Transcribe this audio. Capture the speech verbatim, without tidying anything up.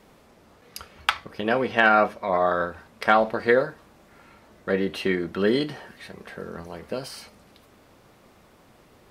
Okay, now we have our caliper here ready to bleed. Actually, I'm going to turn it around like this.